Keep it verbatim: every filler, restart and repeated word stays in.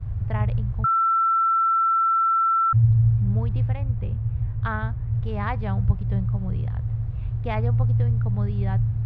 entrar en muy diferente a que haya un poquito de incomodidad, que haya un poquito de incomodidad